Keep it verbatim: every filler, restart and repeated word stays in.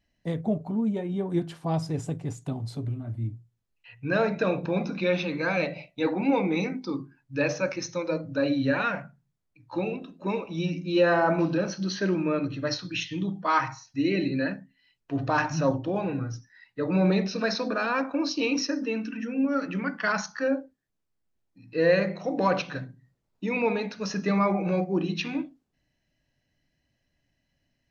É, conclui aí, eu, eu te faço essa questão sobre o navio. Não, então, o ponto que eu ia chegar é, em algum momento dessa questão da, da I A, com, com, e, e a mudança do ser humano, que vai substituindo partes dele, né, por partes Uhum. autônomas, em algum momento isso vai sobrar a consciência dentro de uma, de uma casca é, robótica. E um momento você tem uma- um algoritmo